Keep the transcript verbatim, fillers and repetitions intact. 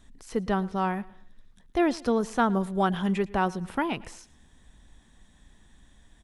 said Danglars. "There is still a sum of one hundred thousand francs."